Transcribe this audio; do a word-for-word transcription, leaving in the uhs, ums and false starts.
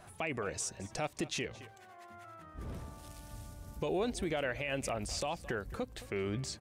fibrous and tough to chew. But once we got our hands on softer cooked foods,